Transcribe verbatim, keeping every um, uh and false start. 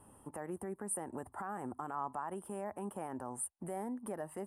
thirty-three percent with Prime on all body care and candles. Then get a